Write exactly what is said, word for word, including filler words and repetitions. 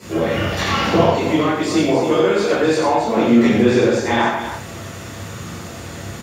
Well, if you'd like to see more photos of this also, you can visit us at